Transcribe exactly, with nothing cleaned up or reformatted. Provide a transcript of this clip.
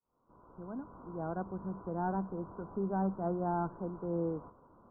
Y bueno, y ahora pues esperar a que esto siga y que haya gente